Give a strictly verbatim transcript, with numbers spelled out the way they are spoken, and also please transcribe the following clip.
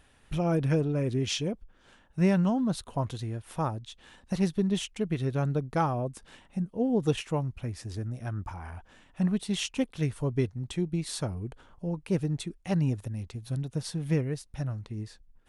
replied her ladyship. The enormous quantity of fudge that has been distributed under guards in all the strong places in the empire, and which is strictly forbidden to be sold or given to any of the natives under the severest penalties.